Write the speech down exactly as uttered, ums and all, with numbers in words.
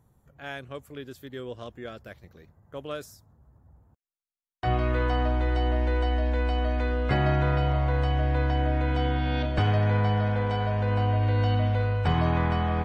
and hopefully this video will help you out technically. God bless.